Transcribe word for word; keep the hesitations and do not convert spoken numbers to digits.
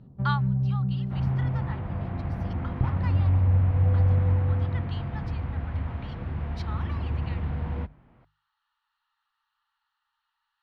ఆ ఉద్యోగి విస్తృత నైపుణ్యం చూసి అవాక్కయ్యాను. అతను మొదట టీంలో చేరినప్పటి నుండి చాలా ఎదిగాడు.